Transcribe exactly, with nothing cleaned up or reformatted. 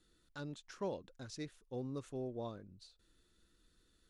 and trod as if on the four winds.